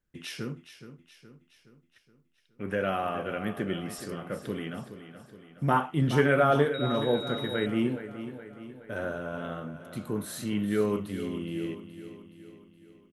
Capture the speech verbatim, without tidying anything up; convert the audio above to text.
ed era veramente bellissima una cartolina, ma in generale una volta che vai lì eh, ti consiglio di